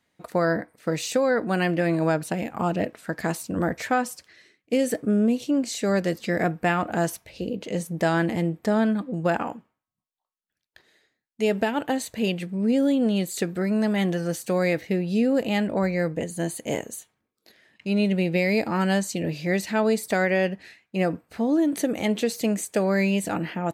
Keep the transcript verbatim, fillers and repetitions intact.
for, for sure when I'm doing a website audit for customer trust is making sure that your About Us page is done and done well. The About Us page really needs to bring them into the story of who you and or your business is. You need to be very honest. You know, here's how we started. You know, pull in some interesting stories on how